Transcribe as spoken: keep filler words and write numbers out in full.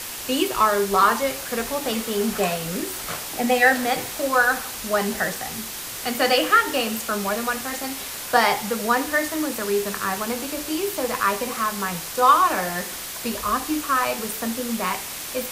These are Logic Critical Thinking games, and they are meant for one person. And so they have games for more than one person, but the one person was the reason I wanted to get these, so that I could have my daughter be occupied with something that is